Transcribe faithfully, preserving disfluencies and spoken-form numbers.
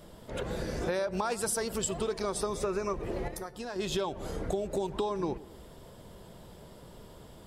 É, mais essa infraestrutura que nós estamos fazendo aqui na região, com o contorno